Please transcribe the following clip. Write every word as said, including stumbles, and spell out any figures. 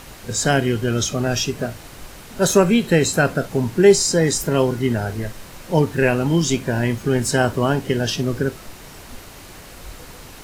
anniversario della sua nascita, la sua vita è stata complessa e straordinaria. Oltre alla musica ha influenzato anche la scenografia.